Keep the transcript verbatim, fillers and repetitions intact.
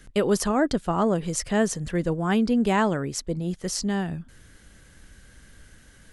It was hard to follow his cousin through the winding galleries beneath the snow.